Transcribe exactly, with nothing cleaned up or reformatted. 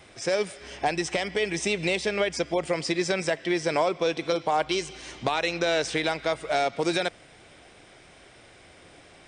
Self, and this campaign received nationwide support from citizens, activists and all political parties, barring the Sri Lanka uh, Podujana